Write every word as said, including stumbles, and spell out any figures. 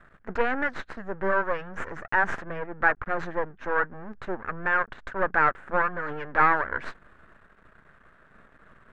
The damage to the buildings is estimated by President Jordan to amount to about four million dollars.